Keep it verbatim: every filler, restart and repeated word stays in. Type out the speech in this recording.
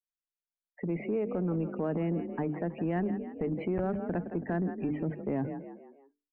Krisi ekonomikoaren aitzakian pentsioak praktikan izoztea.